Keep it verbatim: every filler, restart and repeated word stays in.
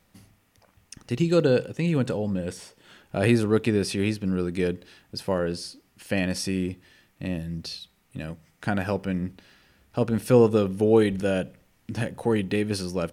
Did he go to? I think he went to Ole Miss. Uh, he's a rookie this year. He's been really good as far as fantasy and, you know, kind of helping helping fill the void that that Corey Davis has left.